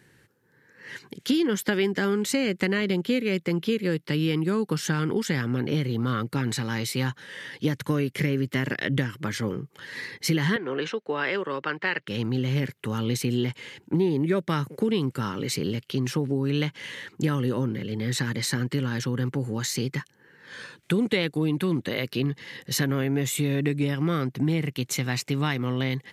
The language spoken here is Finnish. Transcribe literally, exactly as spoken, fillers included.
Kiinnostavinta on se, että näiden kirjeiden kirjoittajien joukossa on useamman eri maan kansalaisia, jatkoi Kreiviter d'Arbajon, sillä hän oli sukua Euroopan tärkeimmille herttuallisille, niin jopa kuninkaallisillekin suvuille, ja oli onnellinen saadessaan tilaisuuden puhua siitä. Tuntee kuin tunteekin, sanoi Monsieur de Guermantes merkitsevästi vaimolleen.